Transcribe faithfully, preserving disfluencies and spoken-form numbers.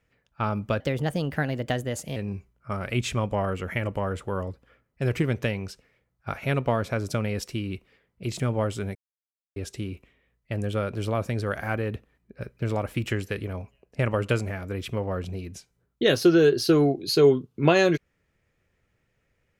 Um, but there's nothing currently that does this in, in uh, H T M L bars or handlebars world. And they're two different things. Uh, handlebars has its own A S T. H T M L bars is an A S T. And there's a there's a lot of things that were added. Uh, there's a lot of features that, you know, handlebars doesn't have that H T M L bars needs. Yeah. So the so so my understanding